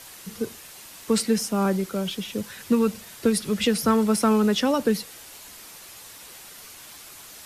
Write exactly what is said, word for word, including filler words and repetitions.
т после садика аж еще. Ну вот, то есть вообще с самого самого начала, то есть